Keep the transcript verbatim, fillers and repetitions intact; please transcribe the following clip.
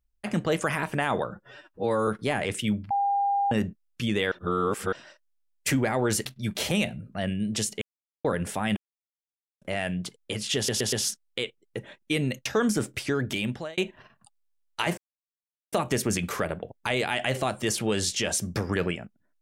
I can play for half an hour. Or yeah, if you want to be there for, for two hours, you can, and just explore and find. And it's just, it's just it in terms of pure gameplay, I th- thought this was incredible. I, I I thought this was just brilliant.